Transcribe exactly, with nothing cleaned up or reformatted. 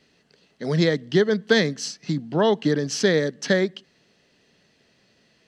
And when he had given thanks, he broke it and said, "Take